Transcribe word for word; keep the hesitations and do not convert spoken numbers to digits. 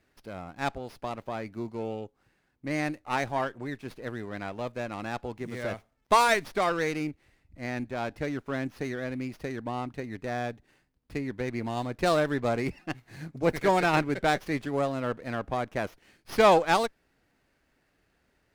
uh, Apple, Spotify, Google, man, iHeart. We're just everywhere, and I love that. On Apple, give yeah. us that five-star rating, and uh, tell your friends, tell your enemies, tell your mom, tell your dad, tell your baby mama, tell everybody what's going on with Backstage Joel and our and our podcast. So, Alex.